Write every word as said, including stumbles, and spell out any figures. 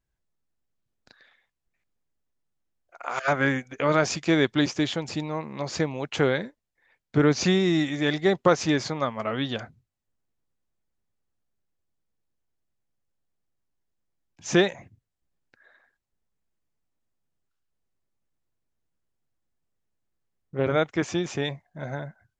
Ah, de- de- ahora sí que de PlayStation sí no, no sé mucho, ¿eh? Pero sí, el Game Pass sí es una maravilla. Sí, ¿verdad que sí? Sí. Ajá.